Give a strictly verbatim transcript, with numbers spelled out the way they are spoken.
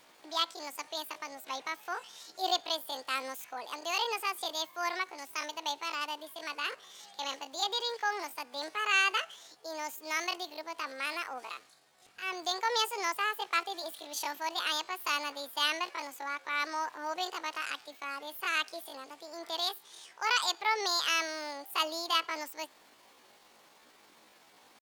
aqui nossa peça para nos vai para fora e representar nos escola. Agora nossa sede de forma que nós também também parada de cima da, que vem para dia de rincão, nossa dem parada e nosso número de grupo está mana obra. Um, den começo nós a fazer parte de inscrição for de ano passado, na dezembro, para nós como jovem estava ativar essa aqui, se não tem interesse. Ora é para mim um, salida para nós